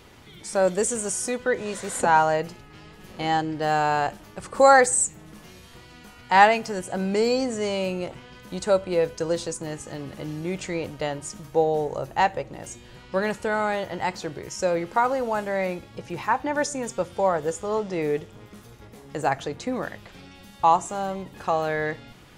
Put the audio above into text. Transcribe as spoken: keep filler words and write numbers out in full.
So this is a super easy salad, and uh, of course, adding to this amazing utopia of deliciousness and, and nutrient-dense bowl of epicness, we're gonna throw in an extra boost. So you're probably wondering, if you have never seen this before, this little dude is actually turmeric. Awesome color,